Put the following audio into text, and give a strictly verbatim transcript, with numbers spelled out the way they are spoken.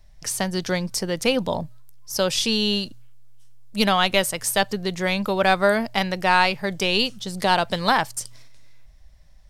sends a drink to the table. So she, you know, I guess accepted the drink or whatever. And the guy, her date, just got up and left.